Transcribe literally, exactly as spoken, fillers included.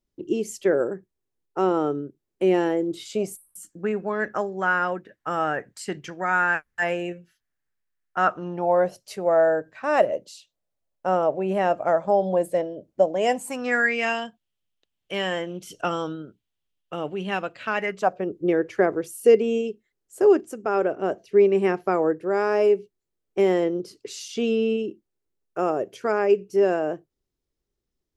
Easter. Um, and she's, we weren't allowed uh, to drive up north to our cottage. Uh, we have, our home was in the Lansing area, and um, uh, we have a cottage up in near Traverse City. So it's about a, a three and a half hour drive. And she uh, tried to